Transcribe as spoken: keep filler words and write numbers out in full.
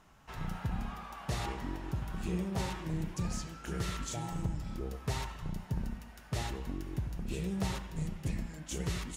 You want me desecrate you. You want me penetrate